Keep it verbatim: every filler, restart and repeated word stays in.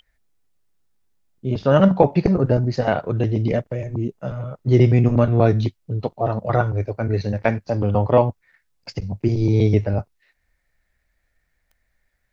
Iya, soalnya kan kopi kan udah bisa udah jadi apa ya di, eh, jadi minuman wajib untuk orang-orang gitu kan biasanya kan sambil nongkrong pasti kopi gitu loh.